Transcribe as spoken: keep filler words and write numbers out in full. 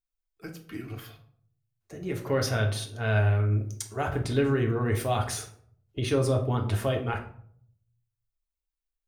That's beautiful. Then you, of course, had um, rapid delivery Rory Fox. He shows up wanting to fight Mac